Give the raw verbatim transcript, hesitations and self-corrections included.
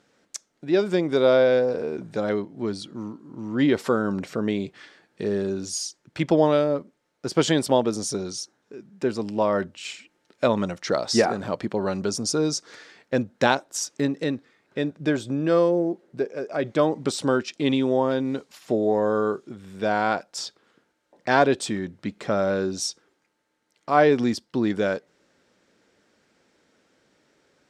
The other thing that I that I was reaffirmed for me is people want to, especially in small businesses, there's a large element of trust yeah. in how people run businesses, and that's in in and there's no I don't besmirch anyone for that attitude, because I at least believe that